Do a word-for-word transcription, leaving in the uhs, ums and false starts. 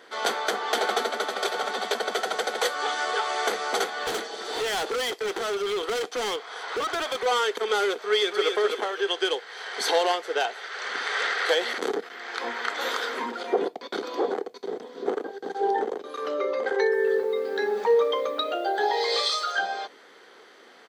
Yeah, three for the power diddle, very strong. A little bit of a grind coming out of the three into three the first power diddle diddle. Just hold on to that. Okay?